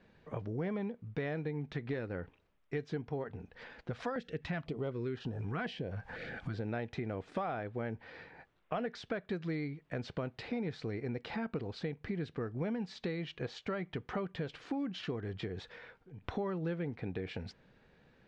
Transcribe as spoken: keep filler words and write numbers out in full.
of women banding together. It's important. The first attempt at revolution in Russia was in nineteen oh five when, unexpectedly and spontaneously, in the capital, Saint Petersburg, women staged a strike to protest food shortages and poor living conditions.